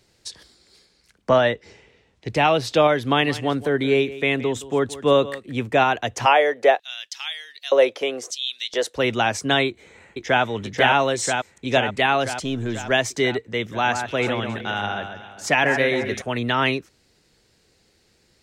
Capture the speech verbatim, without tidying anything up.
But the Dallas Stars minus one thirty-eight, FanDuel Sportsbook. You've got a tired, uh, tired L A Kings team. They just played last night. They traveled to Dallas. You got a Dallas team who's rested. They've last played on uh, Saturday, the twenty-ninth.